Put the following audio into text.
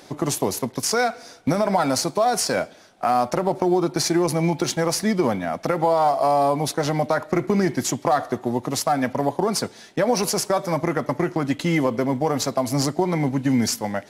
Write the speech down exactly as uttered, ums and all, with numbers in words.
використовуватися. Тобто це ненормальна ситуація. Треба проводити серйозне внутрішнє розслідування, треба, ну скажімо так, припинити цю практику використання правоохоронців. Я можу це сказати, наприклад, на прикладі Києва, де ми боремося там з незаконними будівництвами.